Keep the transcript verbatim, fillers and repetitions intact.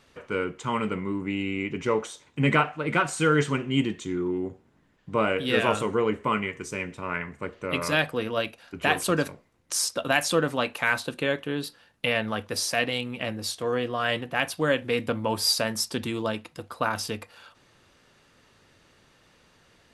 the tone of the movie, the jokes, and it got like, it got serious when it needed to, but yeah. it was also really funny at the same time. Like the exactly like that sort of st- that sort of like cast of characters and like the setting and the storyline. That's where it made the most sense to do like the classic